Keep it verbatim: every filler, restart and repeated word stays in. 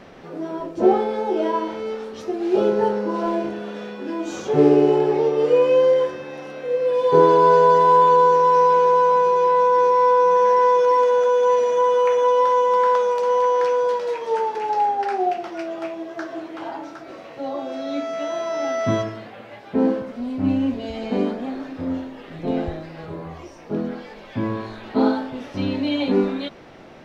Но понял я, что никакой души нет. Обними меня, отпусти меня.